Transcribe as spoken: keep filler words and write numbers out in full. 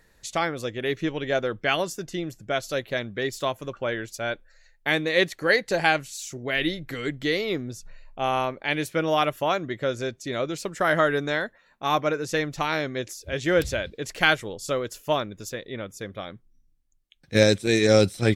Each time is like get eight people together, balance the teams the best I can based off of the player set. And it's great to have sweaty, good games. Um, and it's been a lot of fun because it's, you know, there's some try hard in there. Uh, but at the same time, it's, as you had said, it's casual. So it's fun at the same, you know, at the same time. Yeah, it's, you know, it's like